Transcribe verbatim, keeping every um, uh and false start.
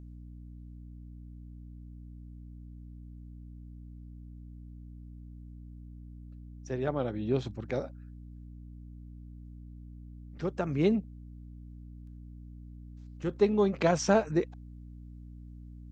Sería maravilloso porque ah, yo también, yo tengo en casa de,